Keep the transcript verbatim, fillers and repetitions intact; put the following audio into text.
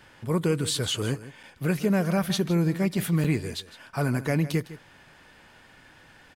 Το πρώτο έτος της ΑΣΟΕ βρέθηκε να γράφει σε περιοδικά και εφημερίδες, αλλά να κάνει και